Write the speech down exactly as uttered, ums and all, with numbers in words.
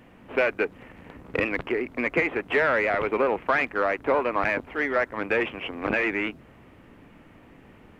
said that in the, ca in the case of Jerry, I was a little franker. I told him I had three recommendations from the Navy.